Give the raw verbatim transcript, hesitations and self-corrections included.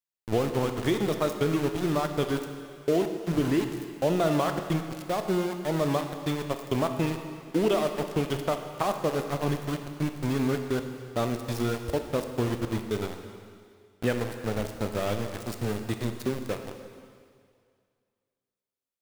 Wir wollen heute reden, das heißt, wenn du Immobilienmakler bist und überlegst, Online-Marketing zu starten, Online-Marketing etwas zu machen oder auch schon gestartet hast, aber es einfach nicht so richtig funktionieren möchte, dann ist diese Podcast-Folge für dich sehr, sehr wichtig. Ja, muss ich mal ganz klar sagen, es ist eine Definitionssache.